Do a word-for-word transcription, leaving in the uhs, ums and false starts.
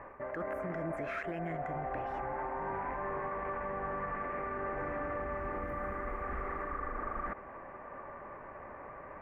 dutzenden sich schlängelnden Bächen.